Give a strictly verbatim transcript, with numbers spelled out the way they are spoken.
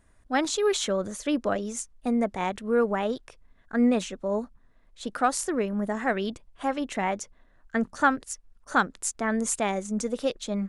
When she was sure the three boys in the bed were awake and miserable, she crossed the room with a hurried, heavy tread and clumped, clumped down the stairs into the kitchen.